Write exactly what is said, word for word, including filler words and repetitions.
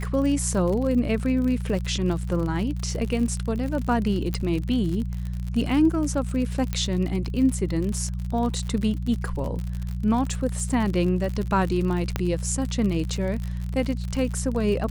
equally so in every reflection of the light against whatever body it may be, the angles of reflection and incidence ought to be equal, notwithstanding that the body might be of such a nature that it takes away a